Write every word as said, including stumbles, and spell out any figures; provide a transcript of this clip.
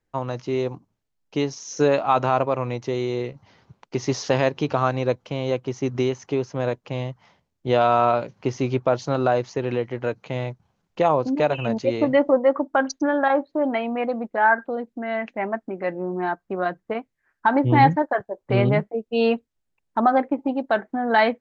होना चाहिए, किस आधार पर होनी चाहिए, किसी शहर की कहानी रखें या किसी देश के उसमें रखें, या किसी की पर्सनल लाइफ से रिलेटेड रखें, क्या हो क्या रखना नहीं देखो चाहिए? देखो देखो, पर्सनल लाइफ से नहीं, मेरे विचार तो इसमें सहमत नहीं कर रही हूँ मैं आपकी बात से। हम इसमें हम्म। ऐसा कर सकते हैं हम्म। जैसे कि हम अगर किसी की पर्सनल लाइफ